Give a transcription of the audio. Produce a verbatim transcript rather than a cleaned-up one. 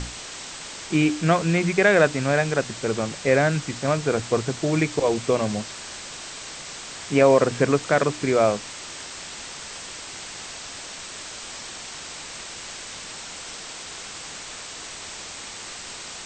Y no, ni siquiera gratis, no eran gratis, perdón, eran sistemas de transporte público autónomos y aborrecer los carros privados.